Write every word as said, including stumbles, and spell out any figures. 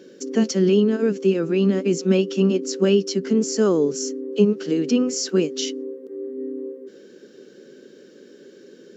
Theatalina of the arena is making its way to consoles, including Switch.